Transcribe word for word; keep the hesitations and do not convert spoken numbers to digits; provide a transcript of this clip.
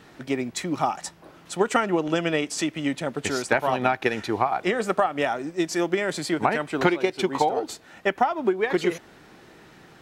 getting too hot. So we're trying to eliminate C P U temperature. It's definitely not getting too hot. Here's the problem. Yeah, it's, it'll be interesting to see what the Might, temperature looks like. Could it get too cold? It probably. We actually. Could you